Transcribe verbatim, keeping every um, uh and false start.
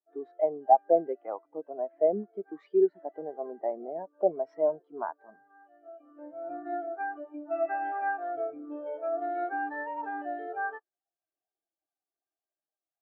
τους ενενήντα πέντε και οκτώ των εφ εμ και τους χίλια εκατόν εβδομήντα εννέα των μεσαίων κυμάτων.